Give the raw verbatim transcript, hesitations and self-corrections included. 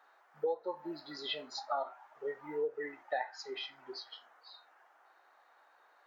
Both of these decisions are reviewable taxation decisions.